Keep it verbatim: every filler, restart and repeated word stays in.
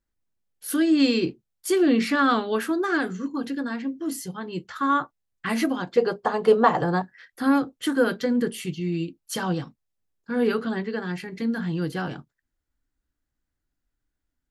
所以基本上我说，那如果这个男生不喜欢你，他还是把这个单给买了呢？他说这个真的取决于教养。他说有可能这个男生真的很有教养。